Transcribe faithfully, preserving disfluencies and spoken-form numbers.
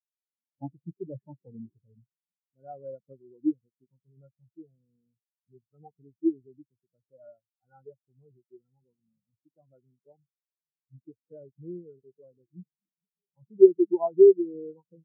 On peut plus de la chance pour gagner cette année. Voilà, ouais, après aujourd'hui, parce que quand on est mal senti, on est vraiment collecté. Aujourd'hui, ça s'est passé à, à l'inverse pour moi. J'étais vraiment dans un, un super wagon de forme. Une course très rythmée, le retour est battu. Ensuite, j'ai été courageux de lancer une